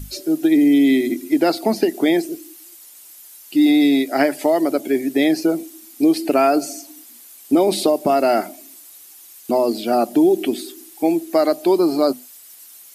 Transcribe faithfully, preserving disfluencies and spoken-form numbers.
e, e das consequências que a reforma da Previdência nos traz, não só para nós já adultos, como para todas as